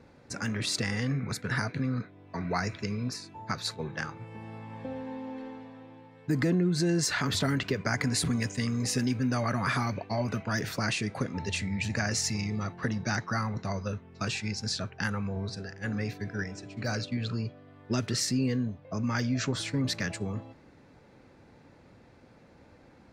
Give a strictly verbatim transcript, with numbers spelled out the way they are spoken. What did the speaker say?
to understand what's been happening and why things have slowed down. The good news is I'm starting to get back in the swing of things, and even though I don't have all the bright flashy equipment that you usually guys see, my pretty background with all the plushies and stuffed animals and the anime figurines that you guys usually love to see in my usual stream schedule,